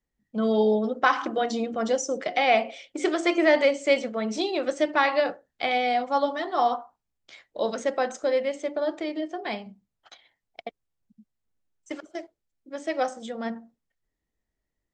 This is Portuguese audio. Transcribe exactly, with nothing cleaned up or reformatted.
No, no Parque Bondinho Pão de Açúcar. É. E se você quiser descer de bondinho, você paga é, um valor menor. Ou você pode escolher descer pela trilha também. Se você, você gosta de uma